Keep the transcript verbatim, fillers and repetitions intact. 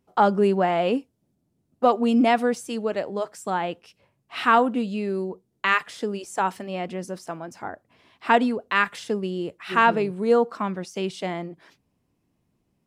ugly way, but we never see what it looks like. How do you actually soften the edges of someone's heart? How do you actually have mm-hmm. a real conversation